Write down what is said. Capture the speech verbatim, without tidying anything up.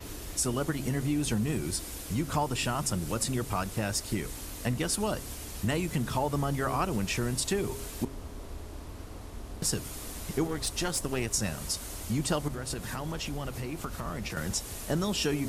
Celebrity interviews or news, you call the shots on what's in your podcast queue. And guess what? Now you can call them on your auto insurance too. It works just the way it sounds. You tell Progressive how much you want to pay for car insurance, and they'll show you